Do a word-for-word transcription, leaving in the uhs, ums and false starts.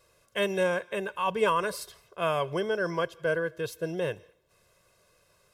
And, uh, and I'll be honest, uh, women are much better at this than men.